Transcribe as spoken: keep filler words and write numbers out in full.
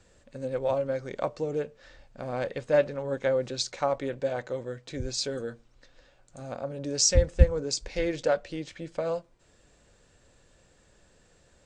and then it will automatically upload it. Uh, if that didn't work, I would just copy it back over to the server. Uh, I'm going to do the same thing with this page dot P H P file.